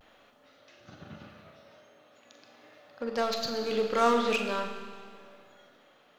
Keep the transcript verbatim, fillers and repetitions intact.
когда установили браузер на